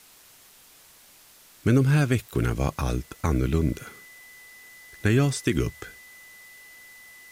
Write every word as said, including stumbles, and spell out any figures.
Men de här veckorna var allt annorlunda. När jag steg upp